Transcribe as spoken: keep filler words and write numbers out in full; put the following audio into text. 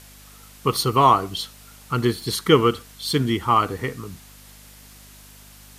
but survives and is discovered Cindy hired a hitman.